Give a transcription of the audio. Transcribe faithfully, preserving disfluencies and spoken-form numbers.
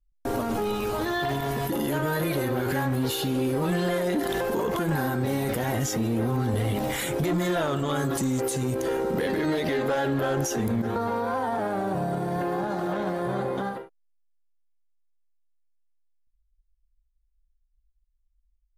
Your body they work on me, she only open up, make I see only. Give me loud one T T, baby make it bad man sing.